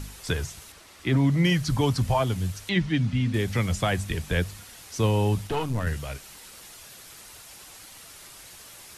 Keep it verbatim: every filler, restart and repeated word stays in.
says. It would need to go to Parliament if indeed they're trying to sidestep that. So don't worry about it.